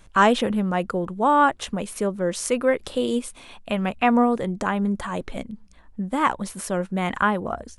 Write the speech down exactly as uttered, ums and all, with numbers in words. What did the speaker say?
I showed him my gold watch, my silver cigarette case, and my emerald and diamond tie pin. That was the sort of man I was.